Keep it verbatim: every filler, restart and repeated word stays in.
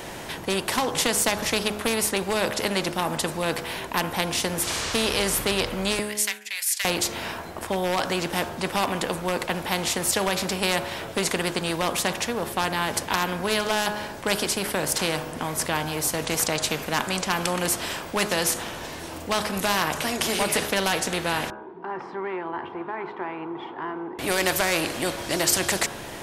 The Culture Secretary, he previously worked in the Department of Work and Pensions. He is the new Secretary of State for the De- Department of Work and Pensions. Still waiting to hear who's going to be the new Welsh Secretary. We'll find out, and we'll uh, break it to you first here on Sky News, so do stay tuned for that. Meantime, Lorna's with us. Welcome back. Thank you. What's it feel like to be back? Uh, surreal, actually, very strange. Um, you're in a very, you're in a sort of